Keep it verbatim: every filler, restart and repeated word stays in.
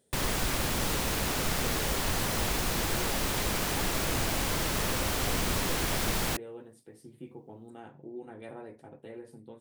En específico, cuando una, hubo una guerra de carteles, entonces